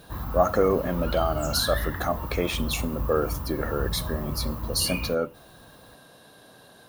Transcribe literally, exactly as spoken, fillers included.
Rocco and Madonna suffered complications from the birth due to her experiencing placenta